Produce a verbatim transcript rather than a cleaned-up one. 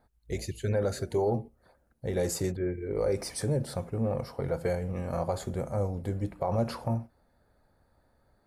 exceptionnel à sept euros. Il a essayé de... ouais, exceptionnel, tout simplement. Je crois qu'il a fait une- un ratio de un ou deux buts par match, je crois.